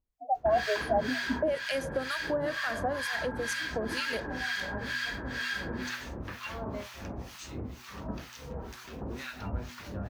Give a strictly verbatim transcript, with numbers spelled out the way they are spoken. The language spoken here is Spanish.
Esto no puede pasar, o sea, esto es imposible. Sí.